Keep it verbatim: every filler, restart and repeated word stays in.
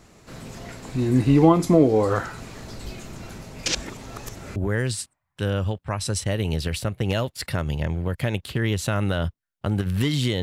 And he wants more. Where's the whole process heading? Is there something else coming? I mean, we're kind of curious on the on the vision.